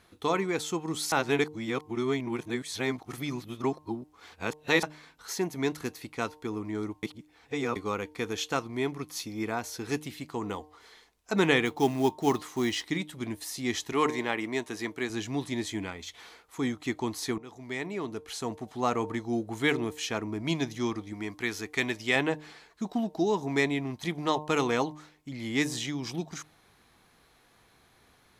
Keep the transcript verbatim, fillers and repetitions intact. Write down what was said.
O é sobre o Sadaraguia, Burua e Nordeio Srem Curvil do Drogo, recentemente ratificado pela União Europeia. E agora cada Estado-membro decidirá se ratifica ou não. A maneira como o acordo foi escrito beneficia extraordinariamente as empresas multinacionais. Foi o que aconteceu na Roménia, onde a pressão popular obrigou o governo a fechar uma mina de ouro de uma empresa canadiana que colocou a Roménia num tribunal paralelo e lhe exigiu os lucros